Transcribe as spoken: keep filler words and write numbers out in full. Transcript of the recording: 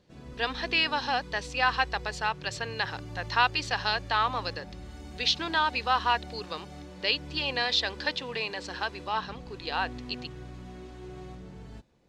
ब्रह्मदेवः तस्याः तपसा प्रसन्नः, तथापि सः ताम् अवदत्, विष्णुना विवाहात् पूर्वं दैत्येन शङ्खचूडेन सह विवाहं कुर्यात् इति।